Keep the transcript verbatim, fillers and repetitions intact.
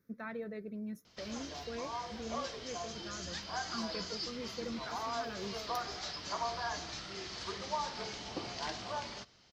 comentario de Green Spain fue bien recordado, aunque pocos hicieron caso al aviso.